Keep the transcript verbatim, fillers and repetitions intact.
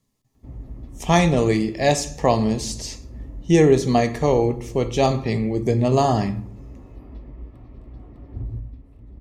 Finally, as promised, here is my code for jumping within a line.